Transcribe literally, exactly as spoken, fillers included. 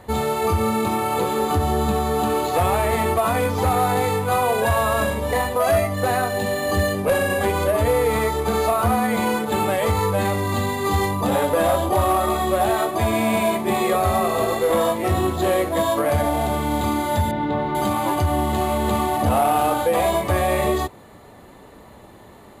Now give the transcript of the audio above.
Side by side, no one can break them. When we take the time to make them, where there's one, there be the other. Music and prayer. Nothing